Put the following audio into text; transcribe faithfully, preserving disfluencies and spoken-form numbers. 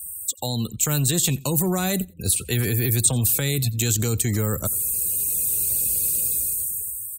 on transition override. If, if it's on fade, just go to your